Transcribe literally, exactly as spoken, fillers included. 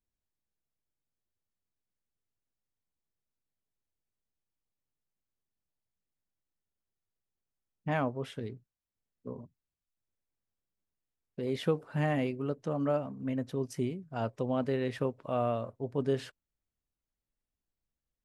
হ্যাঁ, অবশ্যই। তো তো এইসব, হ্যাঁ, এগুলো তো আমরা মেনে চলছি। আর তোমাদের এসব আহ উপদেশ